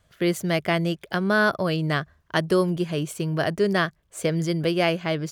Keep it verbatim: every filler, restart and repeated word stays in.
fridge mechanic ꯑꯃ ꯑꯣꯏꯅ, ꯑꯗꯣꯝꯒꯤ ꯍꯩꯁꯤꯡꯕ ꯑꯗꯨꯅ ꯁꯦꯝꯖꯤꯟꯕ ꯌꯥꯏ ꯍꯥꯏꯕꯁꯤ